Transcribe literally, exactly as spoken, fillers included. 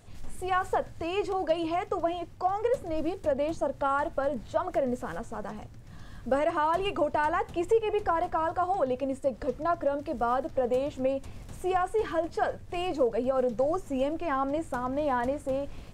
सियासत तेज हो गई है तो वहीं कांग्रेस ने भी प्रदेश सरकार पर जमकर निशाना साधा है। बहरहाल ये घोटाला किसी के भी कार्यकाल का हो, लेकिन इससे घटनाक्रम के बाद प्रदेश में सियासी हलचल तेज हो गई है और दो सीएम के आमने सामने आने से